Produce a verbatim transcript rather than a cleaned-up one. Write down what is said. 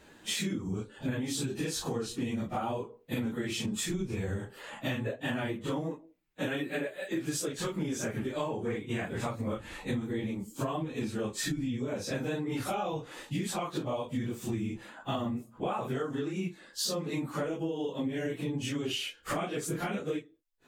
too, and I'm used to the discourse being about immigration too there, and and I don't, and I and it just like took me a second to, oh wait, yeah, they're talking about immigrating from Israel to the U S. And then Michal, you talked about beautifully, um, wow, there are really some incredible American Jewish projects that kind of like,